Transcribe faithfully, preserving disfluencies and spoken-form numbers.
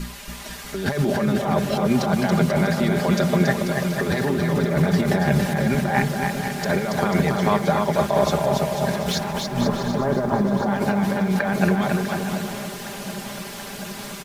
หรือให้บุคคลดังกล่าวพ้นจากการปฏิบัติหน้าที่หรือพ้นจากตำแหน่งหรือให้ผู้อื่นปฏิบัติหน้าที่แทนแต่จะได้รับความเห็นชอบจากกกต.สปสช.ไม่กระทำการอันเป็นการอนุมัติ